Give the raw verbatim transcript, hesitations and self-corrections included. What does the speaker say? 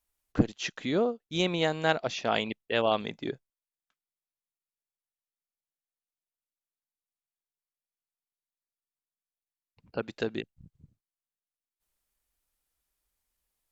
yukarı çıkıyor. Yemeyenler aşağı inip devam ediyor. Tabii tabii.